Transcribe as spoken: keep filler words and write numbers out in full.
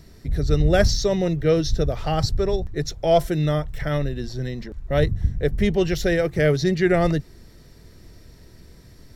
Because unless someone goes to the hospital, it's often not counted as an injury, right? If people just say, okay, I was injured on the